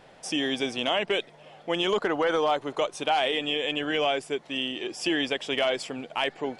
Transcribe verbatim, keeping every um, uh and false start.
series, as you know, but when you look at a weather like we've got today and you and you realise that the series actually goes from April